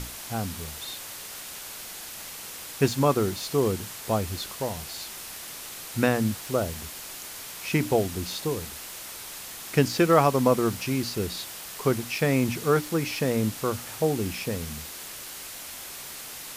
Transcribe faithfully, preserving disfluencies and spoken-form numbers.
Ambrose. His mother stood by his cross. Men fled. She boldly stood. Consider how the mother of Jesus could change earthly shame for holy shame.